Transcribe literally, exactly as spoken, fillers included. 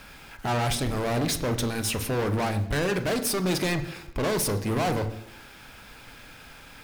Our Aisling O'Reilly spoke to Leinster forward Ryan Baird about Sunday's game, but also the arrival